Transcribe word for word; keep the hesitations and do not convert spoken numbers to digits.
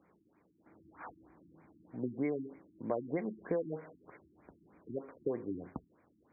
где богемское рапсодия.